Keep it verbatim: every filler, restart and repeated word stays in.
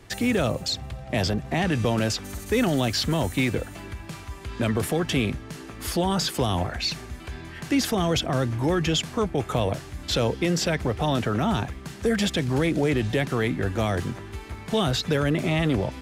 mosquitoes. As an added bonus, they don't like smoke either. Number fourteen. Floss flowers. These flowers are a gorgeous purple color, so insect repellent or not, they're just a great way to decorate your garden. Plus, they're an annual,